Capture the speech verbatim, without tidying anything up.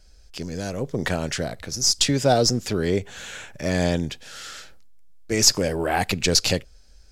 give me that open contract, because it's two thousand three and basically Iraq had just kicked